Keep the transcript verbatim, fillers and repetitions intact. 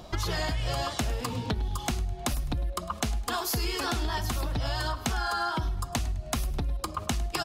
No season lasts forever.